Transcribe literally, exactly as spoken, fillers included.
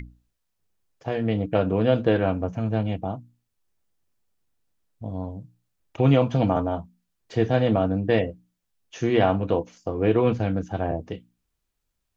삶이니까 노년 때를 한번 상상해봐. 어, 돈이 엄청 많아. 재산이 많은데 주위에 아무도 없어. 외로운 삶을 살아야 돼.